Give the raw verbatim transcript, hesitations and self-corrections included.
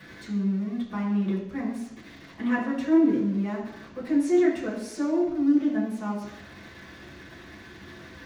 doomed by native prince, and had returned to India, were considered to have so polluted themselves